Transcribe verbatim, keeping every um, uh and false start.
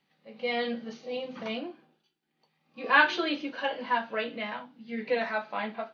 Again, the same thing. You actually, if you cut it in half right now, you're going to have fine puff